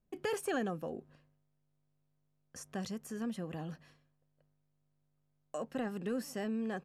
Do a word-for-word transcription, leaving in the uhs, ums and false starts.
Tersilenovou. Stařec zamžoural. Opravdu jsem na